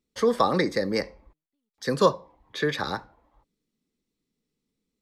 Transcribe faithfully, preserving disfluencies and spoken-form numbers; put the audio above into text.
书房里见面，请坐，吃茶。